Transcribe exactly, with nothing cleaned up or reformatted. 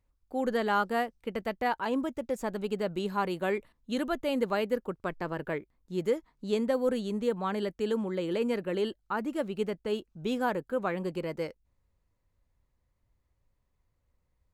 கூடுதலாக, கிட்டத்தட்ட ஐம்பத்தெட்டு சதவிகித பீஹாரிகள் இருபத்தைந்து வயதிற்குட்பட்டவர்கள், இது எந்தவொரு இந்திய மாநிலத்திலும் உள்ள இளைஞர்களில் அதிக விகிதத்தை பீகாருக்கு வழங்குகிறது.